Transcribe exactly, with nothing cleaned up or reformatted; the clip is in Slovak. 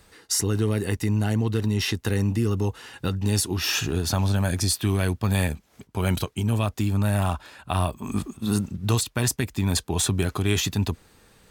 sledovať aj tie najmodernejšie trendy, lebo dnes už samozrejme existujú aj úplne, poviem to, inovatívne a, a dosť perspektívne spôsoby, ako riešiť tento